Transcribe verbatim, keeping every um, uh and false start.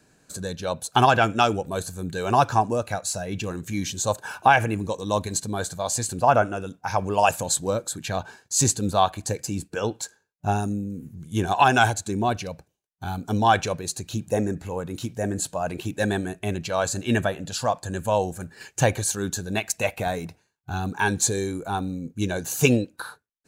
to their jobs, and I don't know what most of them do, and I can't work out Sage or Infusionsoft. I haven't even got the logins to most of our systems. I don't know the, how Lithos works, which our systems architect he's built. Um, you know, I know how to do my job, um, and my job is to keep them employed and keep them inspired and keep them em- energized and innovate and disrupt and evolve and take us through to the next decade, um, and to um, you know think